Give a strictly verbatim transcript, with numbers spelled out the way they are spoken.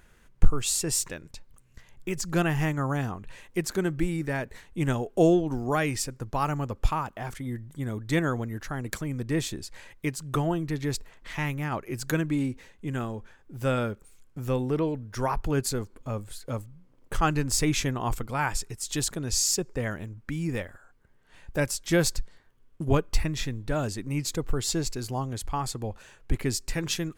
persistent. It's going to hang around. It's going to be that, you know, old rice at the bottom of the pot after your, you know, dinner when you're trying to clean the dishes. It's going to just hang out. It's going to be, you know, the the little droplets of of of condensation off a glass. It's just going to sit there and be there. That's just what tension does. It needs to persist as long as possible because tension